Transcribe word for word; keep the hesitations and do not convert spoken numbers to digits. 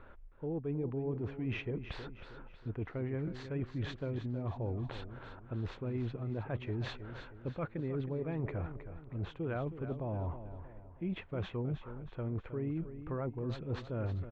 All being aboard the three ships, with the treasure safely stowed in their holds, and the slaves under hatches, the buccaneers weighed anchor, and stood out for the bar, each vessel towing three piraguas astern.